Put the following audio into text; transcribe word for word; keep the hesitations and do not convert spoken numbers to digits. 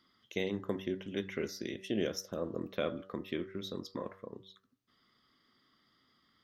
gain computer literacy if you just hand them tablet computers and smartphones.